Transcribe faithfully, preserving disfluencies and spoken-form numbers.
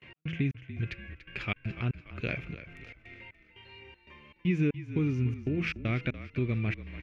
mit Krallen angreifen. Diese Impulse sind so stark, dass sogar Maschinen